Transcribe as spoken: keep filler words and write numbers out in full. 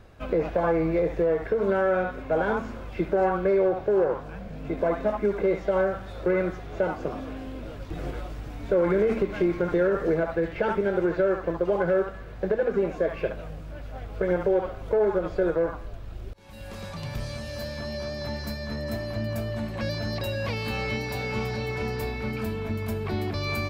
It's by it's a Clonlara Balance. She's born May oh four. She's by top U K sire Graham's Samson. So a unique achievement there. We have the champion and the reserve from the one herd in the limousine section, bringing both gold and silver.